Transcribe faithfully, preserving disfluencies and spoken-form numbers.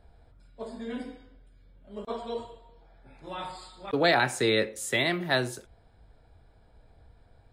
What's he doing? The way I see it, Sam has